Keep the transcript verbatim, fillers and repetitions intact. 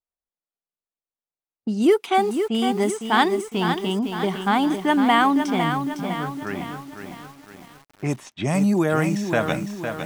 You can you see can the sun sinking behind the mountain. It's January seventh.